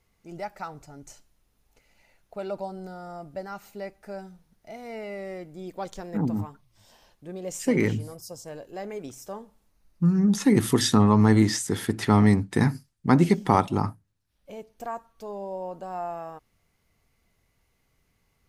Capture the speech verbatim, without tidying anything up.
il The Accountant, quello con Ben Affleck, è di qualche annetto Mm. fa, Sai che, duemilasedici, non so se l'hai mai visto. mm, sai che forse non l'ho mai visto effettivamente? Eh? Ma di che parla? È tratto da